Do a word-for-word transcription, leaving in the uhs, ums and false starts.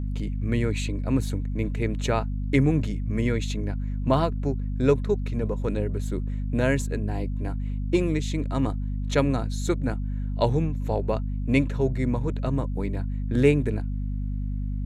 ꯃꯤꯑꯣꯏꯁꯤꯡ ꯑꯃꯁꯨꯡ ꯅꯤꯡꯊꯦꯝꯆꯥ ꯏꯃꯨꯡꯒꯤ ꯃꯤꯑꯣꯏꯁꯤꯡꯅ ꯃꯍꯥꯛꯄꯨ ꯂꯧꯊꯣꯛꯈꯤꯅꯕ ꯍꯣꯠꯅꯔꯕꯁꯨ ꯅꯔꯁ ꯅꯥꯌꯛꯅ ꯏꯪ ꯂꯤꯁꯤꯡ ꯑꯃ ꯆꯝꯉꯥ ꯁꯨꯞꯅ ꯑꯍꯨꯝ ꯐꯥꯎꯕ ꯅꯤꯡꯊꯧꯒꯤ ꯃꯍꯨꯠ ꯑꯃ ꯑꯣꯏꯅ ꯂꯦꯡꯗꯅ